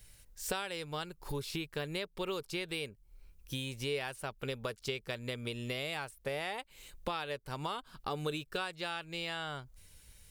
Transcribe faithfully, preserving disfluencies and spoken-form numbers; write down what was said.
साढ़े मन खुशी कन्नै भरोचे दे न की जे अस अपने बच्चें कन्नै मिलने आस्तै भारत थमां अमरीका जा 'रने आं।